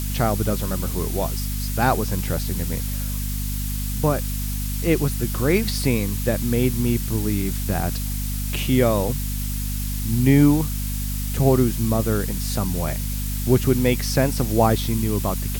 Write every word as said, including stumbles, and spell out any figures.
child that doesn't remember who it was. So that was interesting to me. But it was the grave scene that made me believe that Kyo knew Toru's mother in some way, which would make sense of why she knew about the